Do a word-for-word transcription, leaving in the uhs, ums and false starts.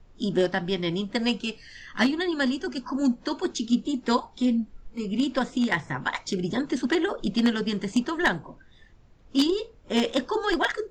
y veo también en internet que hay un animalito que es como un topo chiquitito, que es negrito así, azabache, brillante su pelo, y tiene los dientecitos blancos. Y eh, es como igual que un